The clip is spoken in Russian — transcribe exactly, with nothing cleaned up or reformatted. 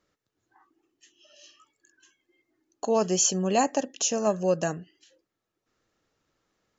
коды симулятор пчеловода